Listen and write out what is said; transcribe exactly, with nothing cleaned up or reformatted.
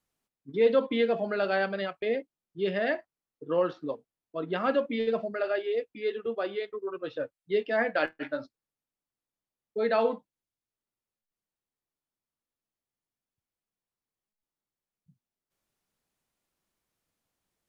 ये जो पीए का फॉर्मूला लगाया मैंने यहाँ पे, ये है रोल्स लॉ, और यहाँ जो पीए का फॉर्मूला लगा ये पीए two by A into total pressure, ये क्या है डाल्टन। कोई डाउट?